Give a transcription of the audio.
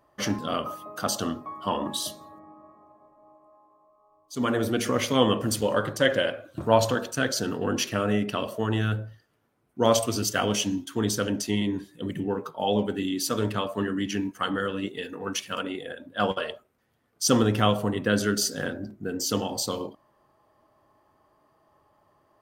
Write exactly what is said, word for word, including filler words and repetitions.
of custom homes. So my name is Mitch Rushlow. I'm a principal architect at Rost Architects in Orange County, California. Rost was established in twenty seventeen, and we do work all over the Southern California region, primarily in Orange County and L A. Some in the California deserts, and then some also